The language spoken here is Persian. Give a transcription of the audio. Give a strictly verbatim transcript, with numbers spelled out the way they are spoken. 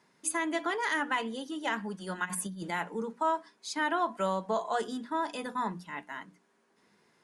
نویسندگان اولیه یهودی و مسیحی در اروپا شراب را با آیینها ادغام کردند.